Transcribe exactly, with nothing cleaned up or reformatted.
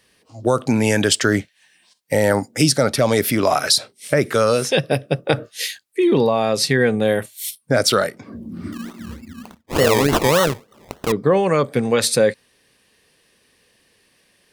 worked in the industry, and he's going to tell me a few lies. Hey, cuz. A few lies here and there. That's right. So, so growing up in West Texas,